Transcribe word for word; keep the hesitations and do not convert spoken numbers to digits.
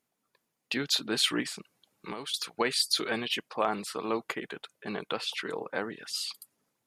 Due to this reason, most waste-to-energy plants are located in industrial areas.